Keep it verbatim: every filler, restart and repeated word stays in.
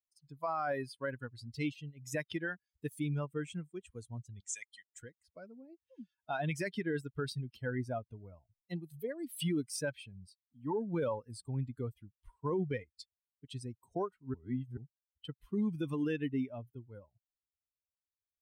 to devise right of representation, executor, the female version of which was once an executrix, by the way. Hmm. Uh, an executor is the person who carries out the will. And with very few exceptions, your will is going to go through probate, which is a court review to prove the validity of the will.